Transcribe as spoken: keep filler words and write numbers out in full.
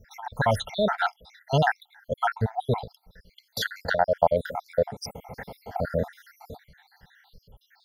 across Canada and around the world.